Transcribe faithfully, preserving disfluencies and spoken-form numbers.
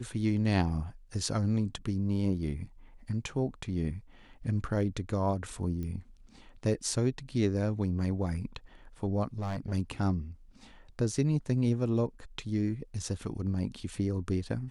for you now is only to be near you and talk to you and pray to God for you, that so together we may wait for what light may come. Does anything ever look to you as if it would make you feel better?